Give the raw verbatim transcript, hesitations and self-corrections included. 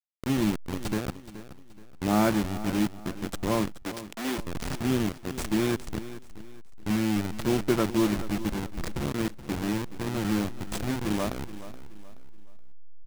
E você, na área de direito processual, ensino, consciência, e sou operador de direito extremamente experiente, tenho meu possível lá.